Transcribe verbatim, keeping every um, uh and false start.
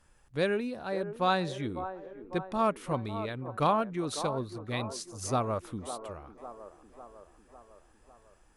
Verily I advise you, depart from me and guard yourselves against Zarathustra.